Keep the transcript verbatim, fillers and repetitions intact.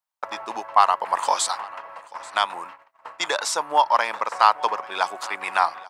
di tubuh para pemerkosa. Namun, tidak semua orang yang bertato berperilaku kriminal.